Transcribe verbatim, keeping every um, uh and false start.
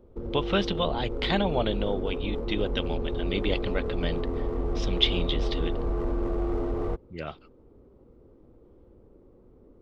But first of all, I kind of want to know what you do at the moment, and maybe I can recommend some changes to it. Yeah.